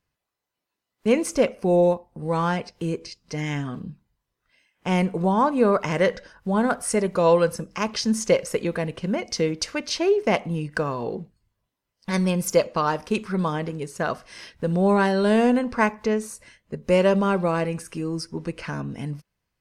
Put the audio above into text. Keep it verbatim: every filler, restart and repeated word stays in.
Then step four, write it down. And while you're at it, why not set a goal and some action steps that you're going to commit to to achieve that new goal? And then step five, keep reminding yourself, the more I learn and practice, the better my writing skills will become. And